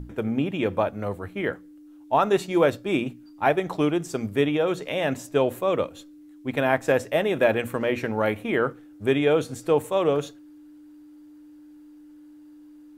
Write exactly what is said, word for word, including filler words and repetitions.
the media button over here. On this U S B, I've included some videos and still photos. We can access any of that information right here, videos and still photos.